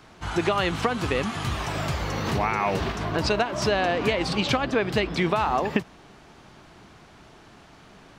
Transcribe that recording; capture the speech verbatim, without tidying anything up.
the guy in front of him. Wow. And so that's, uh, yeah, it's, he's trying to overtake Duval.